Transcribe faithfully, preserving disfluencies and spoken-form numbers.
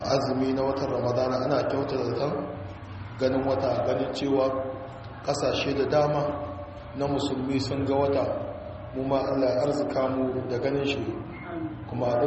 azumi na watan ramadana ana kyauta da kan ganin wata, ganin cewa kasashe da dama na musulmi sun ga wata, mu ma Allah ya arzika mu da ganin shi kuma